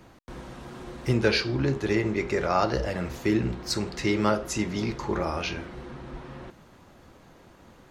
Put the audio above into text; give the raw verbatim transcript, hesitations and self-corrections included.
In der Schule drehen wir gerade einen Film zum Thema Zivilcourage.